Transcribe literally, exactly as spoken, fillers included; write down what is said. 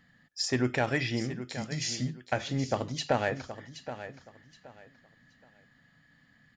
C'est le cas régime qui, ici, a fini par disparaître.